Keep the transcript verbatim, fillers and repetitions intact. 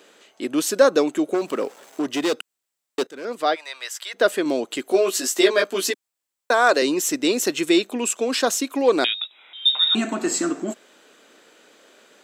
e do cidadão que o comprou. O diretor do Detran, Wagner Mesquita, afirmou que com o sistema é possível evitar a incidência de veículos com chassi clonado. Acontecendo com